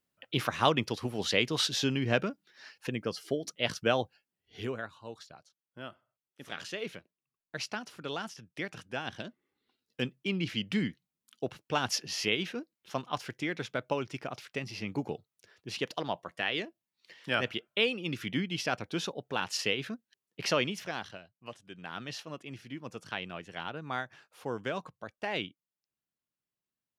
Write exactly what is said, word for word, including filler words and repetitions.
in verhouding tot hoeveel zetels ze nu hebben, vind ik dat Volt echt wel heel erg hoog staat. Ja. In vraag zeven. Er staat voor de laatste dertig dagen een individu op plaats zeven van adverteerders bij politieke advertenties in Google. Dus je hebt allemaal partijen. Ja. Dan heb je één individu, die staat ertussen op plaats zeven. Ik zal je niet vragen wat de naam is van dat individu, want dat ga je nooit raden. Maar voor welke partij